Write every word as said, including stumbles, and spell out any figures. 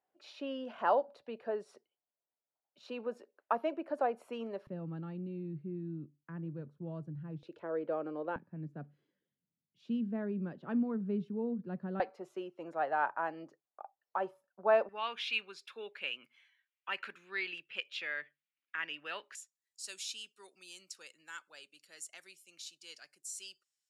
she helped because she was, I think because I'd seen the film and I knew who Annie Wilkes was and how she carried on and all that kind of stuff. She very much, I'm more visual, like I like to see things like that. And I, where, while she was talking, I could really picture Annie Wilkes. So she brought me into it in that way because everything she did, I could see